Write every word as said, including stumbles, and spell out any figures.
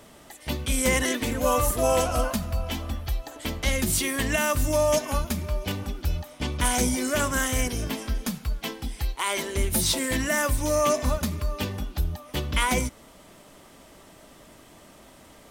The enemy of war. If you love war, I you are my enemy. I live you love war. I